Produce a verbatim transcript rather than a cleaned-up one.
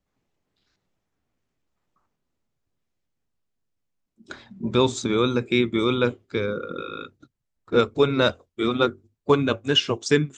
بص بيقول لك ايه، بيقول لك آه، كنا بيقول لك كنا بنشرب سم